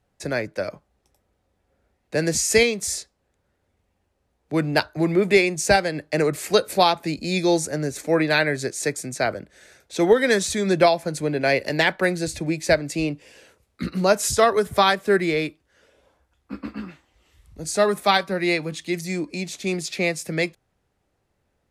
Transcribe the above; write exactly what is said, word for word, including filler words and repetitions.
tonight, though, then the Saints would not would move to eight and seven, and it would flip-flop the Eagles and the 49ers at six and seven. So we're going to assume the Dolphins win tonight, and that brings us to week seventeen. Let's start with five thirty-eight. Let's start with five thirty-eight, which gives you each team's chance to make